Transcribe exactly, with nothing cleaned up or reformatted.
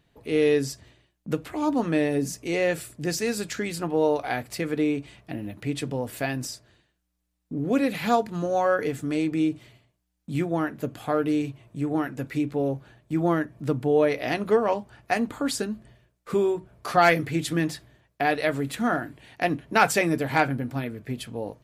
is the problem is if this is a treasonable activity and an impeachable offense, would it help more if maybe you weren't the party, you weren't the people, you weren't the boy and girl and person who cry impeachment at every turn? And not saying that there haven't been plenty of impeachable